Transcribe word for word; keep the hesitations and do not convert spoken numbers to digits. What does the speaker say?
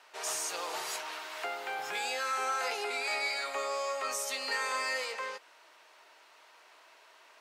So we are heroes tonight.